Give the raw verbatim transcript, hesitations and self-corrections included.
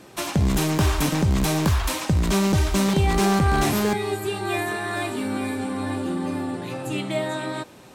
Я соединяю тебя.